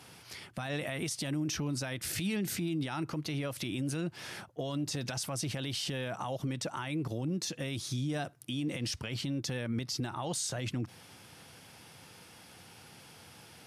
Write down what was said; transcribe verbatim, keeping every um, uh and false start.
Weil er ist ja nun schon seit vielen, vielen Jahren, kommt er hier auf die Insel. Und das war sicherlich auch mit ein Grund, hier ihn entsprechend mit einer Auszeichnung